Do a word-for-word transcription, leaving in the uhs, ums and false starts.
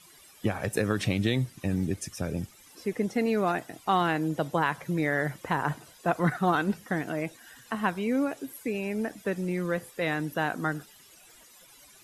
yeah, it's ever changing and it's exciting. To continue on, on the Black Mirror path that we're on currently, have you seen the new wristbands that Mark